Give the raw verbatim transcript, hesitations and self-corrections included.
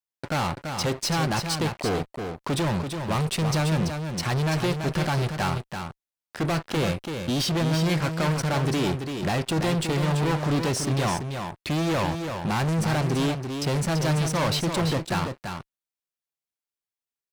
재차 납치됐고 그중 왕춘장은 잔인하게 구타당했다. 그 밖에 이십여 명에 가까운 사람들이 날조된 죄명으로 구류됐으며 뒤이어 많은 사람들이 젠산장에서 실종됐다.